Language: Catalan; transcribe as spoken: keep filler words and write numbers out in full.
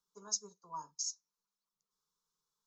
temes virtuals.